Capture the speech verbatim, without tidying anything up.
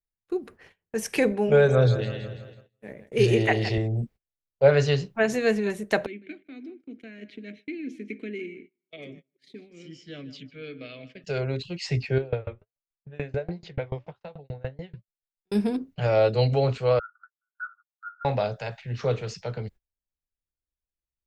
Oup, parce que bon, Ouais, non, j'ai heu et et tu as j'ai tu as j'ai une ouais, vas-y, vas-y. vas-y, vas-y, vas-y, tu as pas eu peur, pardon, quand tu as tu l'as fait? C'était quoi les les Heu, réactions, heu? si, si, un petit peu. Bah, en fait, heu, le truc, c'est que, heu, des amis qui m'avaient offert ça pour mon anniv, Mmh mh. heu, donc bon, tu vois, non, bah, tu as plus le choix, tu vois? C'est pas comme